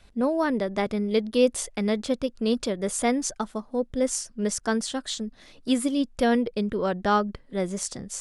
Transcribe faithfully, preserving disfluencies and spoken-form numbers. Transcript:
No wonder that in Lydgate's energetic nature the sense of a hopeless misconstruction easily turned into a dogged resistance.